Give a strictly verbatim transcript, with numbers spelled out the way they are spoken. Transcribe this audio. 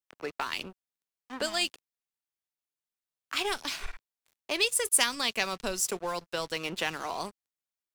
perfectly fine. Mm-hmm. But, like, I don't... It makes it sound like I'm opposed to world building in general.